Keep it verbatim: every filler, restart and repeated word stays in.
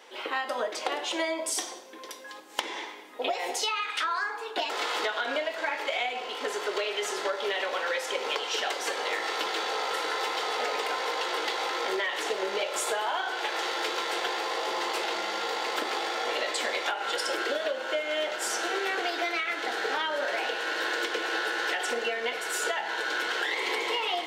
paddle attachment. Lift that all together. Now I'm gonna crack the egg because of the way this is working. I don't want to risk getting any shells in there. There we go. And that's gonna mix up. I'm gonna turn it up just a little bit. And then we're gonna add the flour egg. That's gonna be our next step. Okay.